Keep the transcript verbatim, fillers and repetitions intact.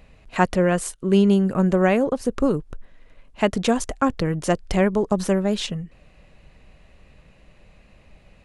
Hatteras, leaning on the rail of the poop, had just uttered that terrible observation.